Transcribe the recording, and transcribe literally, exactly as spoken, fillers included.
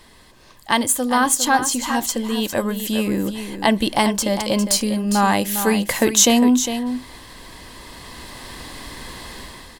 And it's the last it's the chance last you have to leave have to a, review a review and be entered, and be entered into, into my free coaching. Free coaching.